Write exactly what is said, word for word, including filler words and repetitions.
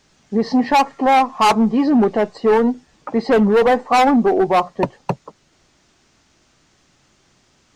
Wissenschaftler haben diese Mutation bisher nur bei Frauen beobachtet.